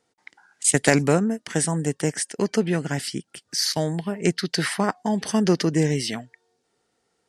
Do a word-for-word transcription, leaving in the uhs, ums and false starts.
Cet album présente des textes autobiographiques, sombres et toutefois empreints d'autodérision.